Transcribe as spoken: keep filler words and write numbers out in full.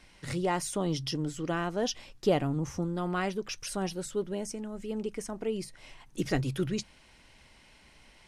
reações desmesuradas que eram, no fundo, não mais do que expressões da sua doença e não havia medicação para isso. E, portanto, e tudo isto